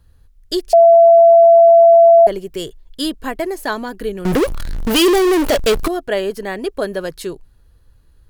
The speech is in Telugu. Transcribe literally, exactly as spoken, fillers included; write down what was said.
ఇచ్ గలిగితే ఈ పఠన సామగ్రి నుండు వీలైనంత ఎక్కువ ప్రయోజనాన్ని పొందవచ్చు.